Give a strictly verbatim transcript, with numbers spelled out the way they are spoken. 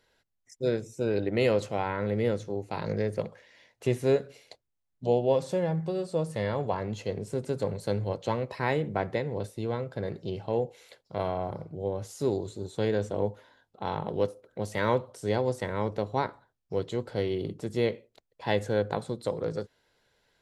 是是，里面有床，里面有厨房这种。其实我我虽然不是说想要完全是这种生活状态，but then 我希望可能以后，呃，我四五十岁的时候，啊、我我想要只要我想要的话，我就可以直接开车到处走的这。